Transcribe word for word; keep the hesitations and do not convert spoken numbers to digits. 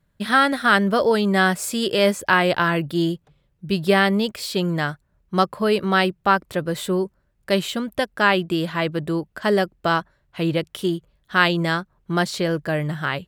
ꯏꯍꯥꯟ ꯍꯥꯟꯕ ꯑꯣꯏꯅ ꯁꯤ ꯑꯦꯁ ꯑꯥꯏ ꯑꯥꯔꯒꯤ ꯕꯤꯒ꯭ꯌꯥꯅꯤꯛꯁꯤꯡꯅ ꯃꯈꯣꯏ ꯃꯥꯏ ꯄꯥꯛꯇ꯭ꯔꯕꯁꯨ ꯀꯩꯁꯨꯝꯇ ꯀꯥꯏꯗꯦ ꯍꯥꯏꯕꯗꯨ ꯈꯜꯂꯛꯄ ꯍꯩꯔꯛꯈꯤ ꯍꯥꯏꯅ ꯃꯥꯁꯦꯜꯀꯔꯅ ꯍꯥꯏ꯫